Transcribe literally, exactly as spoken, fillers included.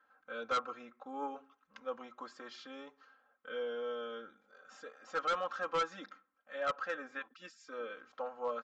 euh, d'abricots, d'abricots séchés. Euh, c'est c'est vraiment très basique. Et après, les épices, euh, je t'envoie